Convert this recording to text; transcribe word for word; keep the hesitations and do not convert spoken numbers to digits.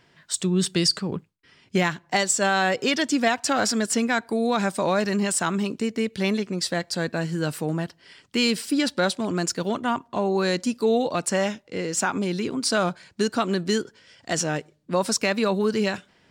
stuet spidskål. Ja, altså et af de værktøjer, som jeg tænker er gode at have for øje i den her sammenhæng, det er det planlægningsværktøj, der hedder Format. Det er fire spørgsmål, man skal rundt om, og de er gode at tage øh, sammen med eleven, så vedkommende ved, altså hvorfor skal vi overhovedet det her?